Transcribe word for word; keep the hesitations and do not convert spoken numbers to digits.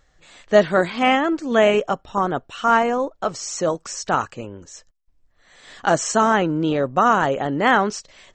that her hand lay upon a pile of silk stockings. A sign nearby announced